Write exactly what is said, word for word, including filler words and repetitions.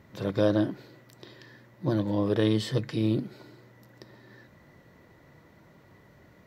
otra cara. Bueno, como veréis aquí